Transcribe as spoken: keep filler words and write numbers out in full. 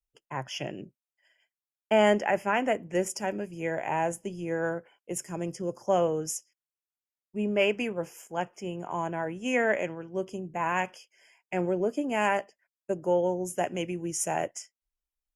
action. And I find that this time of year, as the year is coming to a close, we may be reflecting on our year and we're looking back and we're looking at the goals that maybe we set